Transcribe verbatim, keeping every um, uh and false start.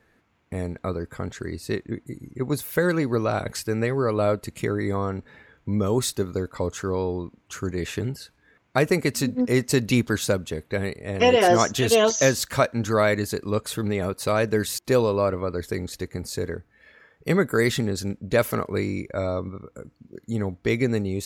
and other countries. It it was fairly relaxed, and they were allowed to carry on most of their cultural traditions. I think it's a mm-hmm. it's a deeper subject, and it it's is. not just it as cut and dried as it looks from the outside. There's still a lot of other things to consider. Immigration is definitely, um, you know, big in the news.